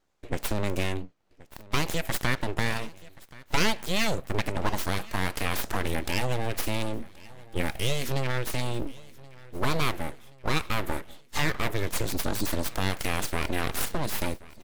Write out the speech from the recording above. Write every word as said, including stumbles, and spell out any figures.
You're tuning in. Thank you for stopping by. Thank you for making the What Is Life podcast part of your daily routine, your evening routine, whenever, wherever, however you're choosing to listen to this podcast right now. I just want to say